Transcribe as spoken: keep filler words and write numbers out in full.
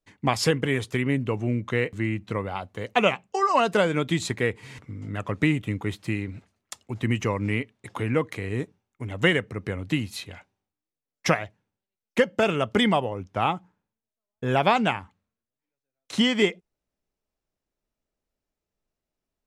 ma sempre in streaming dovunque vi trovate. Allora, un'altra delle notizie che mi ha colpito in questi ultimi giorni è quello che è una vera e propria notizia, cioè che per la prima volta l'Havana chiede